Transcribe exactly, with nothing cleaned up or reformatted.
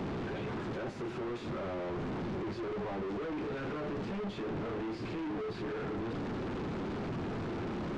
Okay, that's the force uh, exerted by the weight, and I've got the tension of these cables here.